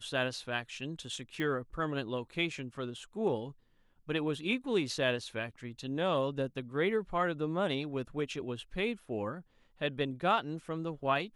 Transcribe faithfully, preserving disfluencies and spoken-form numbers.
satisfaction to secure a permanent location for the school, but it was equally satisfactory to know that the greater part of the money with which it was paid for had been gotten from the white